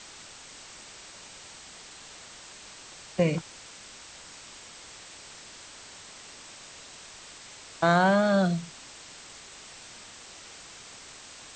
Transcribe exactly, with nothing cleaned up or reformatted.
네. 아.